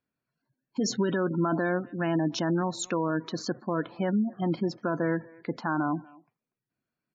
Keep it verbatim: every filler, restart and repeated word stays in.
His widowed mother ran a general store to support him and his brother Gaetano.